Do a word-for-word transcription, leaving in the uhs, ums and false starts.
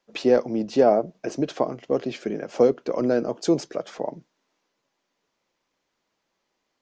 Pierre Omidyar als mitverantwortlich für den Erfolg der Online-Auktionsplattform.